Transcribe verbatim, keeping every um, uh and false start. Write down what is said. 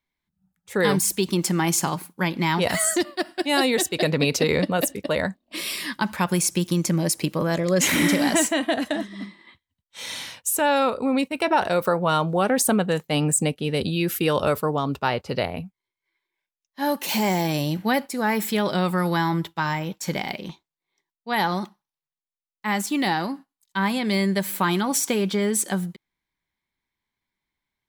True. I'm speaking to myself right now. Yes. Yeah, you're speaking to me too. Let's be clear. I'm probably speaking to most people that are listening to us. So when we think about overwhelm, what are some of the things, Nikki, that you feel overwhelmed by today? Okay. What do I feel overwhelmed by today? Well, as you know, I am in the final stages of